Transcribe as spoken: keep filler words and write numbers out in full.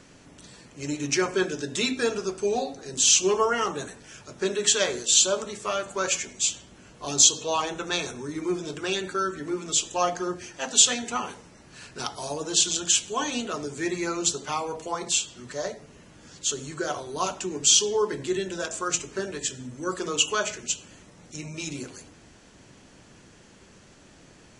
You need to jump into the deep end of the pool and swim around in it. Appendix A is seventy-five questions on supply and demand, where you're moving the demand curve, you're moving the supply curve at the same time. Now, all of this is explained on the videos, the PowerPoints, okay? So you've got a lot to absorb and get into that first appendix and work in those questions immediately.